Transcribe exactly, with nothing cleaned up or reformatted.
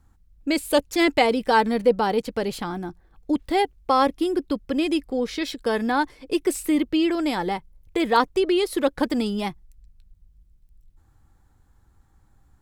में सच्चैं पैरी कार्नर दे बारे च परेशान आं। उत्थै पार्किंग तुप्पने दी कोशश करना इक सिरपीड़ होने आह्‌ला ऐ, ते राती बी एह् सुरक्खत नेईं ऐ।